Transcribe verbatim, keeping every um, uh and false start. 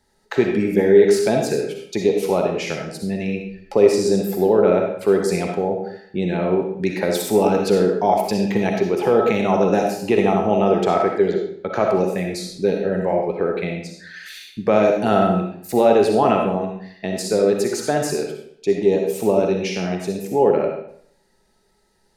could be very expensive to get flood insurance. Many places in Florida, for example, you know, because floods are often connected with hurricane, although that's getting on a whole nother topic. There's a couple of things that are involved with hurricanes. But um, flood is one of them, and so it's expensive to get flood insurance in Florida.